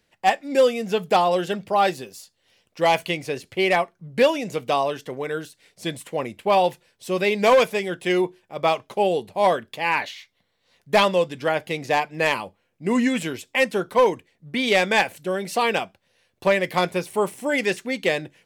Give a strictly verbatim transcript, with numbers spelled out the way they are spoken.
at millions of dollars in prizes. DraftKings has paid out billions of dollars to winners since twenty twelve, so they know a thing or two about cold, hard cash. Download the DraftKings app now. New users enter code B M F during sign-up. Play in a contest for free this weekend